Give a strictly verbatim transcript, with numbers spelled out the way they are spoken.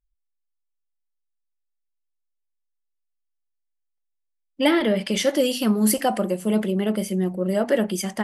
Claro, es que yo te dije música porque fue lo primero que se me ocurrió, pero quizás